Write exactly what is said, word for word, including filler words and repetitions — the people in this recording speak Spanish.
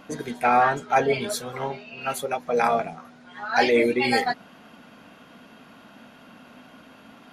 Todos gritaban al unísono una sola palabra: ¡Alebrije!